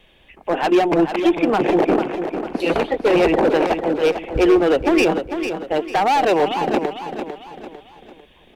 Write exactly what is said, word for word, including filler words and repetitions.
pues había muchísimas funciones. Yo no sé si había visto desde el uno de julio, o sea, estaba rebosando.